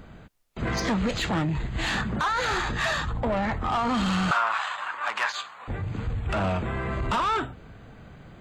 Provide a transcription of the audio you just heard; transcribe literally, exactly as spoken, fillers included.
So which one? Ah! Or oh? Uh, I guess... Uh...